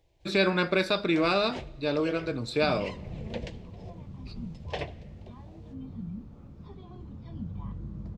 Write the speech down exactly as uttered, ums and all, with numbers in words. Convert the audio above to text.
Si era una empresa privada, ya lo hubieran denunciado.